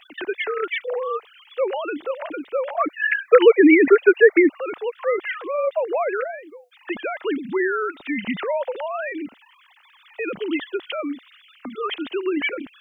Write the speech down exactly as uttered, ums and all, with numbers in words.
to the church, so on and so on and so on. But look, in the interest of taking a clinical approach from a wider angle, exactly where do you draw the line in a belief system versus delusion?